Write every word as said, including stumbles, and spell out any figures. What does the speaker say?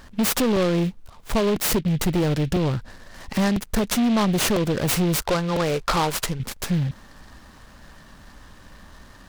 Mister Lorry followed Sidney to the outer door, and, touching him on the shoulder as he was going away, caused him to turn.